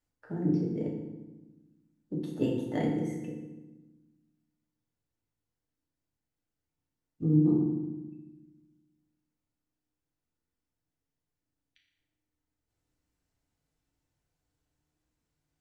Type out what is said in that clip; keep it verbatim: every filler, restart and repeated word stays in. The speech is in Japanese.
感じで生きていきたいですけど。うん。